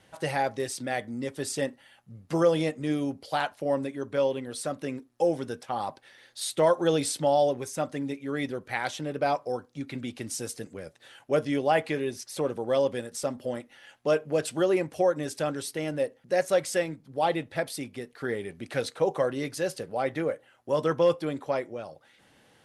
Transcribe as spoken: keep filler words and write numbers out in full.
to have this magnificent, brilliant new platform that you're building or something over the top. Start really small with something that you're either passionate about or you can be consistent with. Whether you like it is sort of irrelevant at some point. But what's really important is to understand that that's like saying, why did Pepsi get created? Because Coke already existed. Why do it? Well, they're both doing quite well.